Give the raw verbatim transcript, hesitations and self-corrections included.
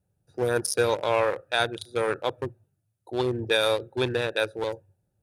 Plant cell, our addresses are in Upper Glendale, Gwinnett as well.